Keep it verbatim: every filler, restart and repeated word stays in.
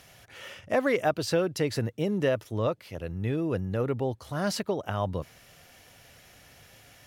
Every episode takes an in-depth look at a new and notable classical album.